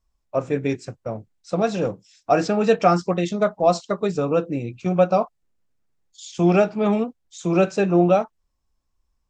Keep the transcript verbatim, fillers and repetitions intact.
और फिर बेच सकता हूँ, समझ रहे हो? और इसमें मुझे ट्रांसपोर्टेशन का कॉस्ट का कोई जरूरत नहीं है, क्यों बताओ? सूरत में हूँ, सूरत से लूंगा,